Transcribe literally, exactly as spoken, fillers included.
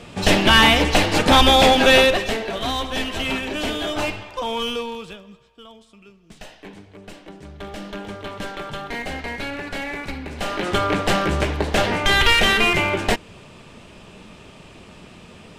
Tonight, so come on, baby, pull off them shoes. We gonna lose them lonesome blues.